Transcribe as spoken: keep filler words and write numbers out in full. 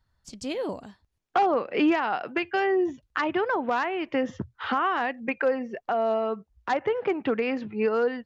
to do? Oh, yeah, because I don't know why it is hard because uh, I think in today's world,